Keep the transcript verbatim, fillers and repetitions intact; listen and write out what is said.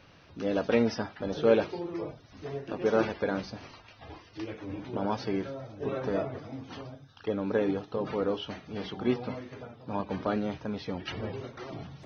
Viene la prensa, Venezuela, no pierdas la esperanza. Vamos a seguir. Este, que en nombre de Dios Todopoderoso y Jesucristo nos acompañe en esta misión.